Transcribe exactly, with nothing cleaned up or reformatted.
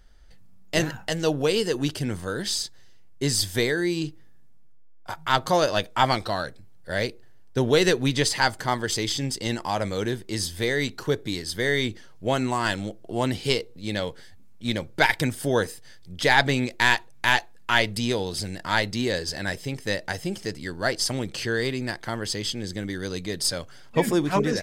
And yeah. and the way that we converse is very, I'll call it like avant-garde, right? The way that we just have conversations in automotive is very quippy, is very one line, one hit, you know, you know, back and forth, jabbing at at ideals and ideas. And I think that I think that you're right. Someone curating that conversation is going to be really good. So hopefully Dude, we can do does,